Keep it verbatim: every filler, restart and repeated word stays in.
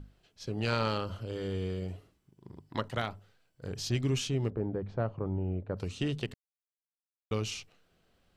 σε μια ε, μακρά ε, σύγκρουση με πενηνταεξάχρονη κατοχή και